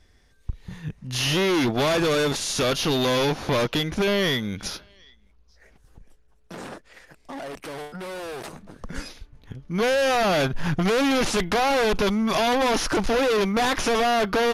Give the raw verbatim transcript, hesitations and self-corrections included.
Gee, why do I have such low fucking things? I don't know. Man, maybe it's the guy with the almost completely max amount of gold.